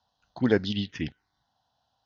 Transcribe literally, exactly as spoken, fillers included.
Coulabilité.